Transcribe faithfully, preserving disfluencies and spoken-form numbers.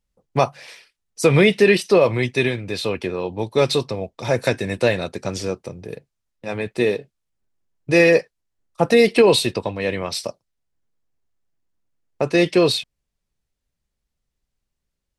まあ、そう、向いてる人は向いてるんでしょうけど、僕はちょっともう早く帰って寝たいなって感じだったんで、やめて、で、家庭教師とかもやりました。家庭教師